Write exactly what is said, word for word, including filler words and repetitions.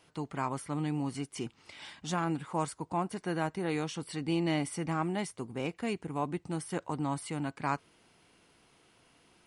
u pravoslavnoj muzici. Žanr horskog koncerta datira još od sredine sedamnaestog veka i prvobitno se odnosio na kratko